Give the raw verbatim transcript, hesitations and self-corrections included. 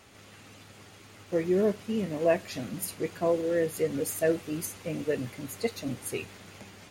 For European elections, Reculver is in the South East England constituency.